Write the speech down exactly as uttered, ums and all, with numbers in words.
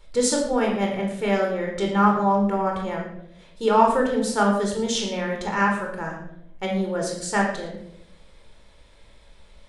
Disappointment and failure did not long daunt him. He offered himself as missionary to Africa, and he was accepted.